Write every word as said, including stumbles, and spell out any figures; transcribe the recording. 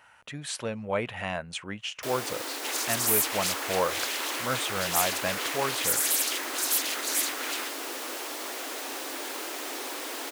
Two slim white hands reached towards us, and with one accord, Mercer and I bent towards her.